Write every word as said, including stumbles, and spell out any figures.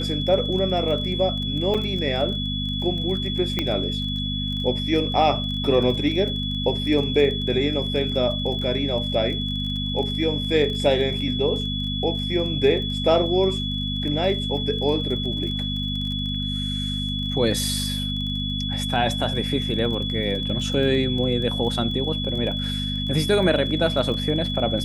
presentar una narrativa no lineal con múltiples finales. Opción A, Chrono Trigger. Opción B, The Legend of Zelda Ocarina of Time. Opción C, Silent Hill dos. Opción D, Star Wars Knights of the Old Republic. Pues esta, esta es difícil, ¿eh? Porque yo no soy muy de juegos antiguos, pero mira, necesito que me repitas las opciones para pensar.